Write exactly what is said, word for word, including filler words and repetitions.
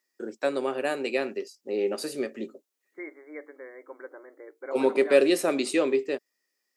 restando más grande que antes. Eh, no sé si me explico. Sí, sí, sí, ya te entendí completamente. Pero como bueno, que mira, perdí esa ambición, ¿viste?